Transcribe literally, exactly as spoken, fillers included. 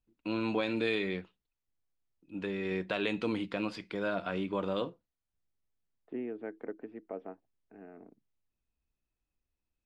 un buen de, de talento mexicano se queda ahí guardado. Sí, o sea, creo que sí pasa. Ah,